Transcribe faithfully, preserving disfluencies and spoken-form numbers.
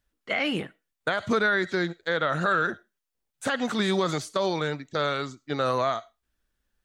Damn. That put everything at a hurt. Technically, it wasn't stolen because, you know, I,